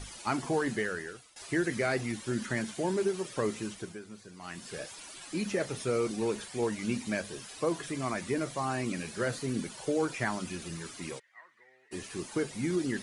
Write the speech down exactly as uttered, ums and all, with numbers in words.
I'm Corey Barrier, here to guide you through transformative approaches to business and mindset. Each episode will explore unique methods, focusing on identifying and addressing the core challenges in your field. Our goal is to equip you and your